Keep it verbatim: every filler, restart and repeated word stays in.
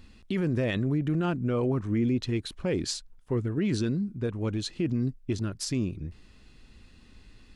Even then, we do not know what really takes place, for the reason that what is hidden is not seen.